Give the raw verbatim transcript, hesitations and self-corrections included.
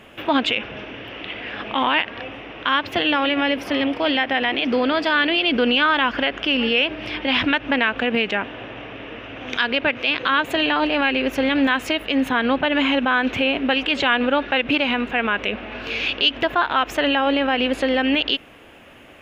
पहुँचे और आप सल्लल्लाहु अलैहि वसल्लम को अल्लाह ताला ने दोनों जहानों यानी दुनिया और आखिरत के लिए रहमत बनाकर भेजा। आगे बढ़ते हैं। आप सल्लल्लाहु अलैहि वसल्लम ना सिर्फ इंसानों पर मेहरबान थे बल्कि जानवरों पर भी रहम फरमाते। एक दफ़ा आप सल्लल्लाहु अलैहि वसल्लम ने एक